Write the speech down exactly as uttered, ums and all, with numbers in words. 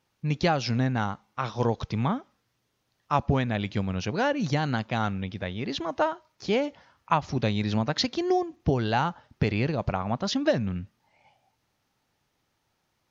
νοικιάζουν ένα αγρόκτημα από ένα ηλικιωμένο ζευγάρι για να κάνουν εκεί τα γυρίσματα και αφού τα γυρίσματα ξεκινούν, πολλά περίεργα πράγματα συμβαίνουν.